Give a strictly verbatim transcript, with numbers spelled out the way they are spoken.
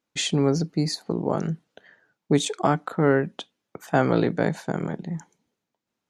The evacuation was a peaceful one, which occurred family by family.